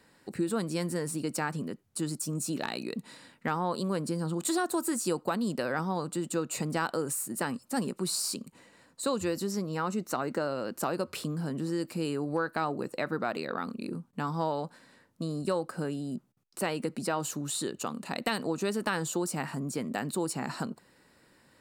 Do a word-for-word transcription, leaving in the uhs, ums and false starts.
比如说你今天真的是一个家庭的就是经济来源，然后因为你今天想说我就是要做自己，有管你的，然后就就全家饿死，这样这样也不行。所以我觉得就是你要去找一个找一个平衡，就是可以 work out with everybody around you， 然后你又可以在一个比较舒适的状态。但我觉得这当然说起来很简单，做起来很